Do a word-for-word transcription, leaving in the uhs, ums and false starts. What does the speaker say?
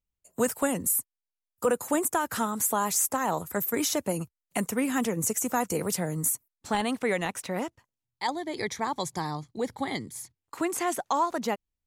with Quince. Go to quince.com slash style for free shipping and three sixty-five day returns. Planning for your next trip? Elevate your travel style with Quince. Quince has all the jet...